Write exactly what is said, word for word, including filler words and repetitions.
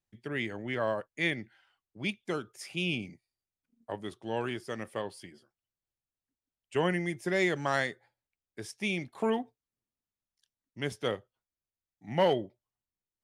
three, and we are in week thirteen of this glorious N F L season. Joining me today are my esteemed crew, Mister Mo